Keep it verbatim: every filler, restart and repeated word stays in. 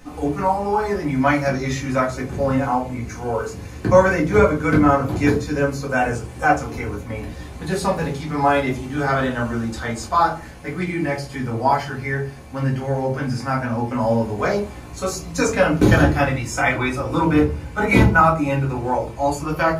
open all the way, then you might have issues actually pulling out the drawers. However, they do have a good amount of give to them, so that is that's okay with me. But just something to keep in mind if you do have it in a really tight spot, like we do next to the washer here. When the door opens, it's not going to open all of the way, so it's just kind of going to kind of be sideways a little bit. But again, not the end of the world. Also, the fact